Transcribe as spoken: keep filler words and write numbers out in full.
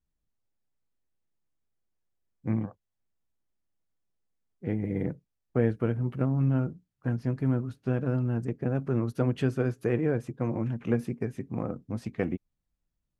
Mm, eh, pues, por ejemplo, una canción que me gustara de una década, pues me gusta mucho Soda Stereo, así como una clásica, así como musicalista.